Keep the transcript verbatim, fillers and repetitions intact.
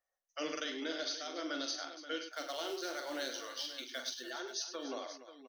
El regne estava amenaçat per catalans aragonesos i castellans pel nord.